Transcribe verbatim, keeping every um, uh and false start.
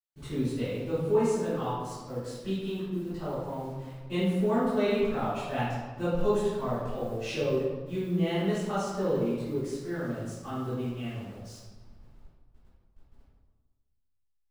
Tuesday, the voice of an office clerk speaking through the telephone informed Lady Crouch that the postcard poll showed unanimous hostility to experiments on living animals.